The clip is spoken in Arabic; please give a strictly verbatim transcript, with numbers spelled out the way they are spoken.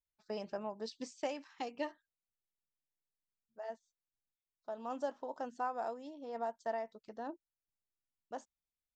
حرفيا، فاهمة؟ مش مش سايب حاجة. بس فالمنظر فوق كان صعب قوي، هي بقى اتسرعت وكده. بس